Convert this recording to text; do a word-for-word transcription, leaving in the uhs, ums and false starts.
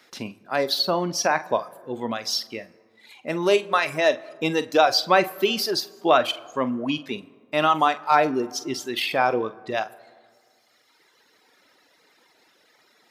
I have sewn sackcloth over my skin and laid my head in the dust. My face is flushed from weeping, and on my eyelids is the shadow of death.